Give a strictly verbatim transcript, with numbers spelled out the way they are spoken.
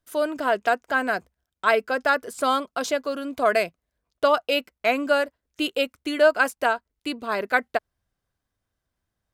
Headphone घालतात कानांत, आयकतात सोंग अशें करून थोडे. तो एक एंगर ती एक तिडक आसता ती भायर काडटा